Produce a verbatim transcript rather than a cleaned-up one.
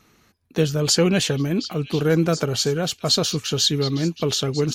Des del seu naixement, el torrent de Tresserres passa successivament pels següents